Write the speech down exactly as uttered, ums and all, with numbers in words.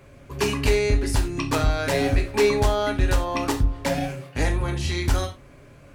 He can't be super, they make me want it all. And when she comes